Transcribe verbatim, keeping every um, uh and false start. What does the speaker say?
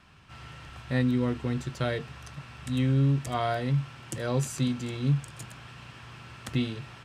and you are going to type U I L C D B.